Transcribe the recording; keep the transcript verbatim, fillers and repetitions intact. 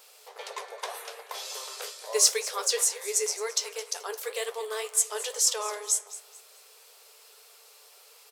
This free concert series is your ticket to unforgettable nights under the stars.